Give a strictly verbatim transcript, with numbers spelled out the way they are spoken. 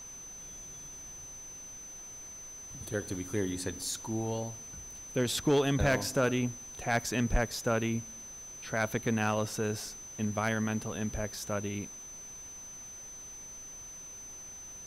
Derek, to be clear, you said school? There's school impact oh. study, tax impact study, traffic analysis, environmental impact study.